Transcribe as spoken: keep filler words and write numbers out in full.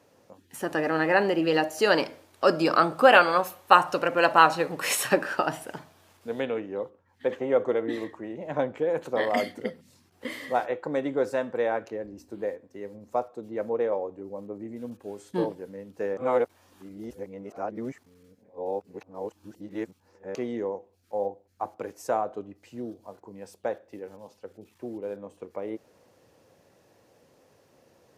È stata una grande rivelazione. Oddio, ancora non ho fatto proprio la pace con questa cosa. Nemmeno io, perché io ancora vivo qui, anche tra l'altro. Ma è come dico sempre anche agli studenti, è un fatto di amore e odio. Quando vivi in un posto, mm. ovviamente, che io ho apprezzato di più alcuni aspetti della nostra cultura, del nostro paese.